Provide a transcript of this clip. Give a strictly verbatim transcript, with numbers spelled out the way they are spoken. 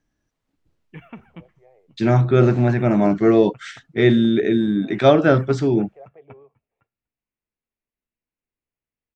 Yo no me acuerdo cómo hacía con la mano, pero el, el, el cabrón te da pues su...